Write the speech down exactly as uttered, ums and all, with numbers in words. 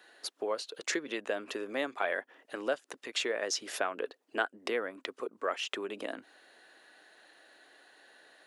Sporst attributed them to the vampire and left the picture as he found it, not daring to put brush to it again.